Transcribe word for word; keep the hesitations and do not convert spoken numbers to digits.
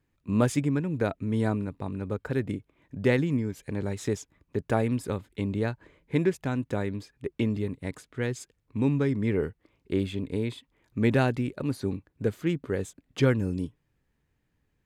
ꯃꯁꯤꯒꯤ ꯃꯅꯨꯡꯗ ꯃꯤꯌꯥꯝꯅ ꯄꯥꯝꯅꯕ ꯈꯔꯗꯤ daily news analysis, the times of India, Hindustan times, the Indian express, Mumbai mirror, Asian age, ꯃꯤꯗ ꯗꯦ ꯑꯃꯁꯨꯡ ꯗ ꯐ꯭ꯔꯤ ꯄ꯭ꯔꯦꯁ ꯖꯔꯅꯦꯜꯅꯤ꯫